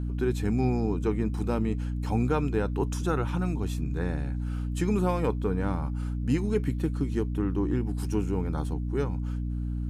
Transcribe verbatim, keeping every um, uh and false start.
들의 재무적인 부담이 경감돼야 또 투자를 하는 것인데 지금 상황이 어떠냐. 미국의 빅테크 기업들도 일부 구조조정에 나섰고요.